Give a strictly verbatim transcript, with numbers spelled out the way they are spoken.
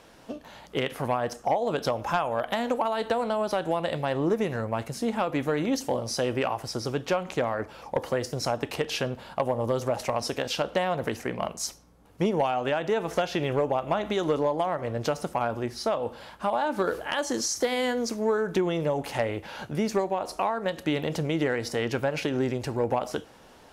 It provides all of its own power, and while I don't know as I'd want it in my living room, I can see how it'd be very useful in, say, the offices of a junkyard, or placed inside the kitchen of one of those restaurants that get shut down every three months. Meanwhile, the idea of a flesh-eating robot might be a little alarming, and justifiably so. However, as it stands, we're doing okay. These robots are meant to be an intermediary stage, eventually leading to robots that